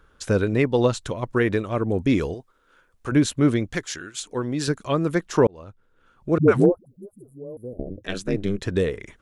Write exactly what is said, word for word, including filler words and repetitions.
that enable us to operate an automobile, produce moving pictures, or music on the Victrola would have worked as they do today.